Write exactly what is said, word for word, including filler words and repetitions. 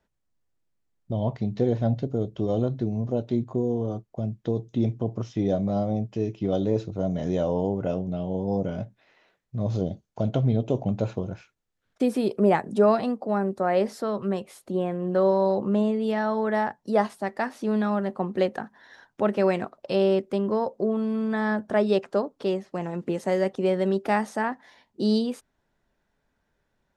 No, qué interesante, pero tú hablas de un ratico, ¿a cuánto tiempo aproximadamente equivale eso? O sea, media hora, una hora, no sé. ¿Cuántos minutos o cuántas horas? Sí, sí, mira, yo en cuanto a eso me extiendo media hora y hasta casi una hora completa, porque bueno, eh, tengo un trayecto que es, bueno, empieza desde aquí, desde mi casa y